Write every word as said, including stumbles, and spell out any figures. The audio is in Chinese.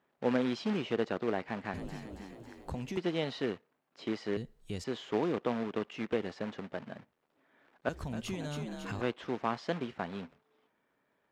我们以心理学的角度来看看，恐惧这件事其实也是所有动物都具备的生存本能，而恐惧呢还会触发生理反应。